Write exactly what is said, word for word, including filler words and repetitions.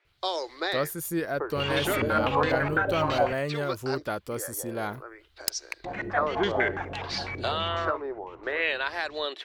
Oh man. Tosisi atone sila amaganuto amalenya vuta tosisi la. Tell me one. Man, I had one